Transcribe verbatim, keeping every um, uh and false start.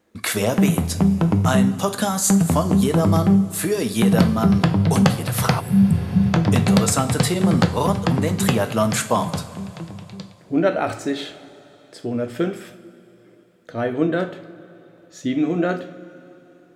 Querbeet, ein Podcast von jedermann, für jedermann und jede Frau. Interessante Themen rund um den Triathlonsport. hundertachtzig, zweihundertfünf, dreihundert, siebenhundert,